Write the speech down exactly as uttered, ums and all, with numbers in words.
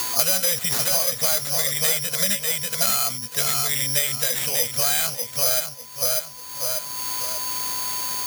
I don't know if this is the type of player we really need at the minute. Um, do we really need that sort of player?